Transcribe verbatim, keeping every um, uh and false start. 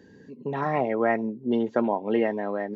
ได้แวนมีสมองเรียนนะแวน